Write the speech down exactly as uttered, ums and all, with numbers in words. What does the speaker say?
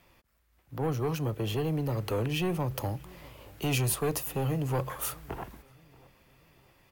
Bonjour, je m'appelle Jérémy Nardol, j'ai vingt ans et je souhaite faire une voix off.